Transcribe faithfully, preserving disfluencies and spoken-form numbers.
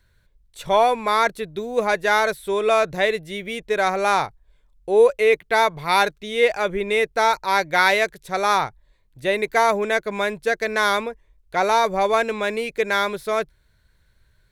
छओ मार्च दू हजार सोलह धरि जीवित रहलाह, ओ एक टा भारतीय अभिनेता आ गायक छलाह जनिका हुनक मञ्चक नाम कलाभवन मणिक नामसँ।